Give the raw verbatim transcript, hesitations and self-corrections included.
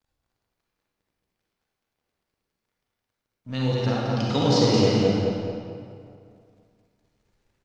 Me gusta. ¿Y cómo sería?